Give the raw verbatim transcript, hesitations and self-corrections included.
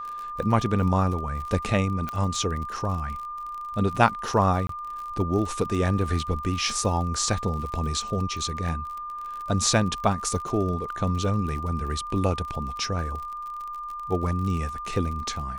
It might have been a mile away. There came an answering cry, and at that cry the wolf at the end of his babiche thong settled upon his haunches again, and sent back the call that comes only when there is blood upon the trail, or when near the killing time.